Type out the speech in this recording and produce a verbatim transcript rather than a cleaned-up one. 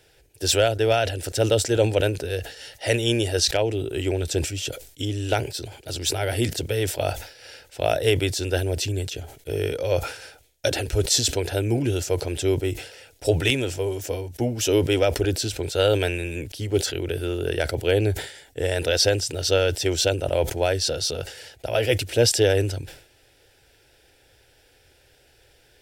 desværre, det var, at han fortalte også lidt om, hvordan øh, han egentlig havde scoutet Jonathan Fischer i lang tid. Altså vi snakker helt tilbage fra, fra A B-tiden, da han var teenager. Øh, og at han på et tidspunkt havde mulighed for at komme til O B. Problemet for, for Bus og O B var på det tidspunkt, så havde man en keeper-trio, der hed Jakob Rene, øh, Andreas Hansen og så Theo Sander, der var på vej. Så, så der var ikke rigtig plads til at hente ham.